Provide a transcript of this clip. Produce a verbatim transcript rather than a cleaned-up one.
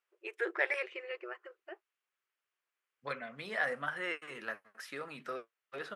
¿Y tú cuál es el género que más te gusta? Bueno, a mí, además de la acción y todo eso,